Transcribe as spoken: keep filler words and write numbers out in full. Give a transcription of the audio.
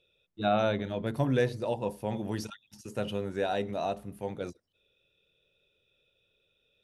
Ja, genau. Bei Compilations auch auf Funk, wo ich sage, das ist dann schon eine sehr eigene Art von Funk. Also